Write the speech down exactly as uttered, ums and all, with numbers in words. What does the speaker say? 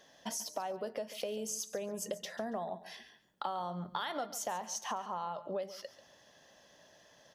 obsessed by Wicca Phase Springs Eternal. Um, I'm obsessed, haha, with